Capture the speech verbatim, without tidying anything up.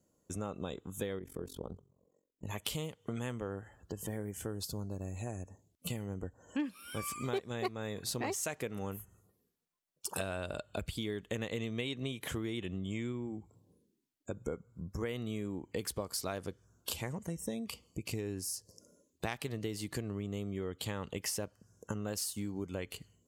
It's not my very first one. And I can't remember the very first one that I had. Can't remember. my, my, my, my, so my second one uh, appeared, and, and it made me create a new, a, a brand new Xbox Live account, I think, because back in the days you couldn't rename your account except unless you would like